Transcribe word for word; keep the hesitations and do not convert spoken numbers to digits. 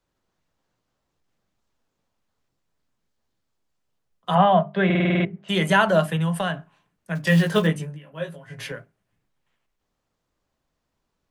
哦，对，铁家的肥牛饭，那真是特别经典，我也总是吃。